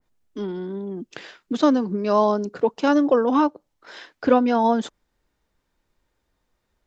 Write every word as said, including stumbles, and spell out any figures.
음, 우선은 그러면 그렇게 하는 걸로 하고, 그러면